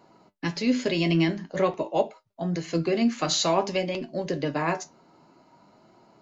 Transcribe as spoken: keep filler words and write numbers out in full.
Natuerferieningen roppe op om de fergunning foar sâldwinning ûnder de waard te hâlden.